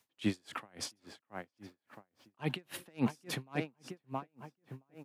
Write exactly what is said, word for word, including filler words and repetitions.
Jesus Christ, Jesus Christ, Jesus Christ. I give thanks to my